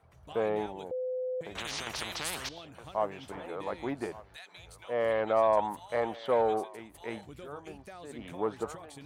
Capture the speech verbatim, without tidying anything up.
thing, obviously, like we did. And um, and so a, a German city was the first